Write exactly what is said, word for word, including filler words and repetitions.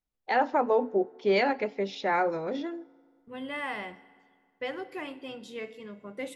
Ela falou por que ela quer fechar a loja? Mulher, pelo que eu entendi aqui no contexto,